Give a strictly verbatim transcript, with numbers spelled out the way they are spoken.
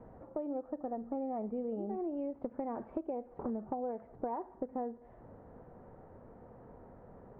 Explain real quick what I'm planning on doing. I'm going to use to print out tickets from the Polar Express because